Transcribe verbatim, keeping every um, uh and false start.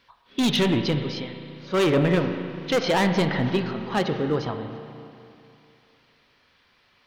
一直屡见不鲜，所以人们认为这起案件肯定很快就会落下帷幕。